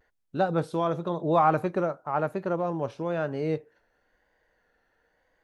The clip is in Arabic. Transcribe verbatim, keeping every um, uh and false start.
لا بس هو على فكره، هو على فكره على فكره بقى المشروع يعني ايه،